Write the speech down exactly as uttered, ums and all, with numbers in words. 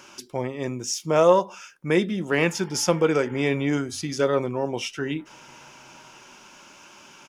this point, and the smell may be rancid to somebody like me and you who sees that on the normal street.